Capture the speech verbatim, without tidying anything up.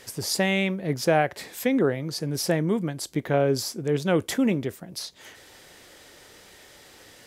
It's the same exact fingerings and the same movements because there's no tuning difference.